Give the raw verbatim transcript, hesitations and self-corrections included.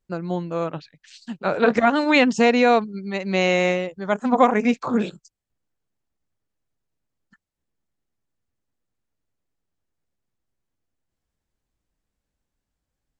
del mundo, no sé. Lo- Los que van muy en serio me, me, me parece un poco ridículo.